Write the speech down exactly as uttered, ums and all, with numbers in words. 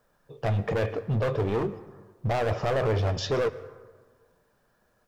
Tancred d'Hauteville va agafar la regència del ducat.